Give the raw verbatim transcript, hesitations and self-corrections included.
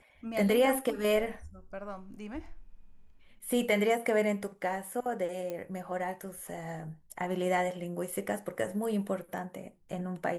Me alegra Tendrías que mucho ver, eso. Perdón, dime. sí, tendrías que ver en tu caso de mejorar tus eh, habilidades lingüísticas porque es muy importante en un país